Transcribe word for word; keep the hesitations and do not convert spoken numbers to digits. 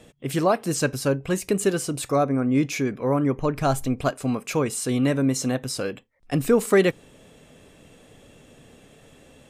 If you liked this episode, please consider subscribing on YouTube or on your podcasting platform of choice so you never miss an episode. And feel free to